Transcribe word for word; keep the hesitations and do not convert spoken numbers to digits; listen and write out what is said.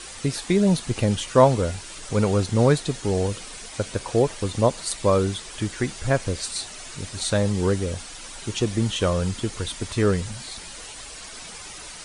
These feelings became stronger when it was noised abroad that the court was not disposed to treat Papists with the same rigour which had been shown to Presbyterians.